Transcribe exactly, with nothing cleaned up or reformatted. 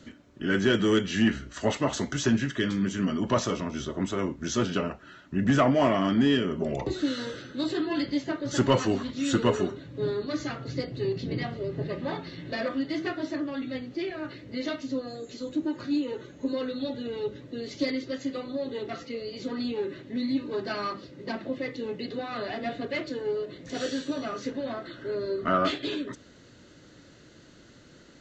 Il a dit elle doit être juive. Franchement, elle ressemble plus à une juive qu'à une musulmane. Au passage, hein, je dis ça comme ça, je dis ça, je dis rien. Mais bizarrement, elle a un nez, euh, bon... Parce que, non seulement les destins concernant... C'est pas faux, c'est pas faux. Euh, moi, c'est un concept euh, qui m'énerve euh, complètement. Mais alors, le destin concernant l'humanité, hein, des gens qui ont, qui ont tout compris euh, comment le monde, euh, ce qui allait se passer dans le monde, euh, parce qu'ils ont lu euh, le livre d'un prophète euh, bédouin euh, analphabète, euh, ça va deux secondes, hein, c'est bon. Hein, euh... ah.